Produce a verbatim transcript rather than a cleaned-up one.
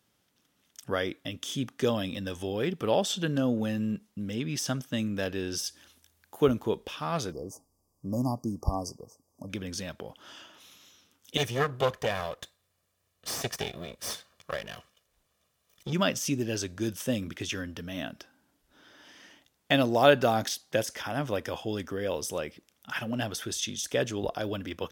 right? And keep going in the void, but also to know when maybe something that is quote unquote positive may not be positive. I'll give an example. If you're booked out six to eight weeks right now, you might see that as a good thing because you're in demand. And a lot of docs, that's kind of like a holy grail, is like, I don't want to have a Swiss cheese schedule. I want to be booked